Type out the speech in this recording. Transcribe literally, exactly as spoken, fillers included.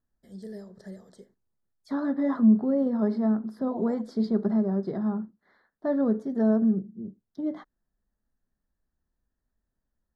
一类我不太了解。小耳配很贵，好像，所以我也其实也不太了解哈。但是我记得，嗯嗯，因为它